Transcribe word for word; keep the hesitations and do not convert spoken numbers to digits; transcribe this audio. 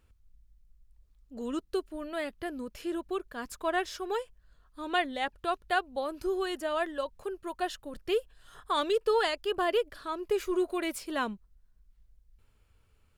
গুরুত্বপূর্ণ একটা নথির ওপর কাজ করার সময় আমার ল্যাপটপটা বন্ধ হয়ে যাওয়ার লক্ষণ প্রকাশ করতেই আমি তো একেবারে ঘামতে শুরু করেছিলাম।